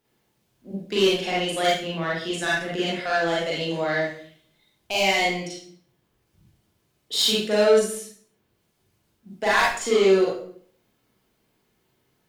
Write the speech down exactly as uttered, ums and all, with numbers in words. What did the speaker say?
be in Kenny's life anymore. He's not going to be in her life anymore. And she goes back to